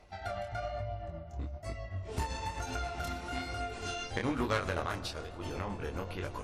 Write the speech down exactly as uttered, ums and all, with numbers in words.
En un lugar de la Mancha de cuyo nombre no quiera conocer.